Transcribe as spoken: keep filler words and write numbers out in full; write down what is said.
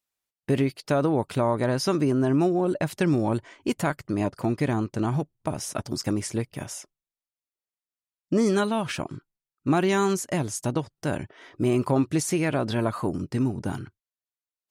Beryktad åklagare som vinner mål efter mål i takt med att konkurrenterna hoppas att hon ska misslyckas. Nina Larsson, Marians äldsta dotter med en komplicerad relation till modern.